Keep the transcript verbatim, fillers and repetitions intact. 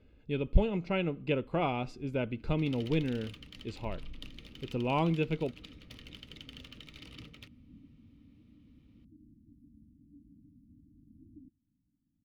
You know, the point I'm trying to get across is that becoming a winner is hard. It's a long, difficult